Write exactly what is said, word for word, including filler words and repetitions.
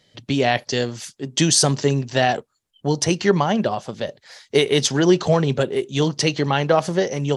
be active, do something that will take your mind off of it. it it's really corny, but it, you'll take your mind off of it and you'll